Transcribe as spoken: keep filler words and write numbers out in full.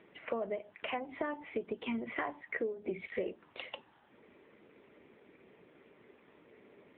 for the Kansas City, Kansas School District.